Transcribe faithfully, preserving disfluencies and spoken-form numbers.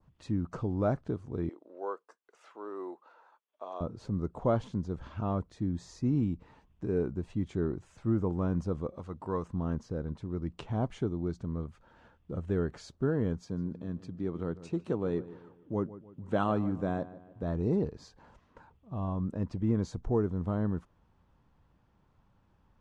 to collectively work through uh, some of the questions of how to see the the future through the lens of a, of a growth mindset, and to really capture the wisdom of of their experience, and, and to be able to articulate what value that that is, um, and to be in a supportive environment.